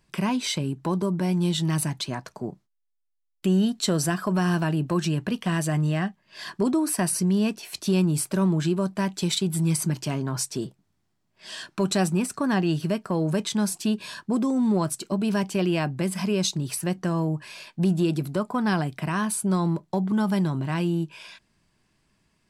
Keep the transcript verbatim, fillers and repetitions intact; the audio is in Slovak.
krajšej podobe než na začiatku. Tí, čo zachovávali Božie prikázania, budú sa smieť v tieni stromu života tešiť z nesmrteľnosti. Počas neskonalých vekov večnosti budú môcť obyvatelia bezhriešnych svetov vidieť v dokonale krásnom, obnovenom raji